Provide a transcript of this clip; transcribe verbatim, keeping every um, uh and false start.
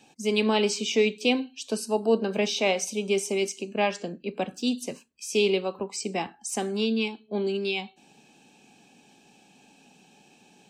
Занимались еще и тем, что, свободно вращаясь среди советских граждан и партийцев, сеяли вокруг себя сомнения, уныние,